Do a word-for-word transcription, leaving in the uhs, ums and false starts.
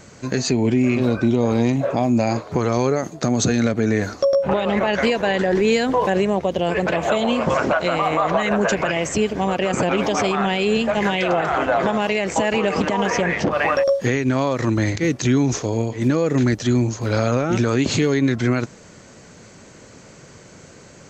Ese gurí lo tiró, ¿eh? Anda, por ahora estamos ahí en la pelea. Bueno, un partido para el olvido, perdimos cuatro dos contra Fénix, eh, no hay mucho para decir, vamos arriba Cerrito, seguimos ahí, estamos ahí igual, vamos arriba el Cerro y los gitanos siempre. Enorme, qué triunfo, enorme triunfo, la verdad, y lo dije hoy en el primer